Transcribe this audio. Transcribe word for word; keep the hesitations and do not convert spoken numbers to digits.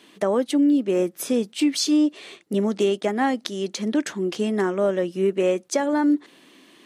다오 중립의 체 줍시 니무데 갸나기 전도 총케 나로를 유베 짝람